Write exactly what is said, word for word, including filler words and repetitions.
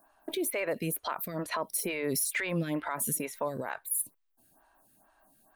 would you say that these platforms help to streamline processes for reps?